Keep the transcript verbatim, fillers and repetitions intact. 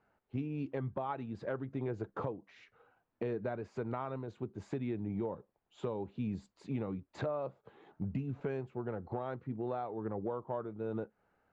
He embodies everything as a coach uh, that is synonymous with the city of New York. So he's, you know, he's tough, defense. We're going to grind people out. We're going to work harder than